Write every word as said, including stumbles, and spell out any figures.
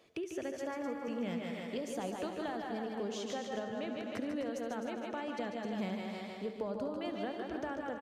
T संरचनाएं होती हैं। यह साइटोप्लाज्म यानी कोशिका द्रव्य में बिखरी हुई अवस्था में पाई जाती हैं। ये पौधों में रंग प्रदान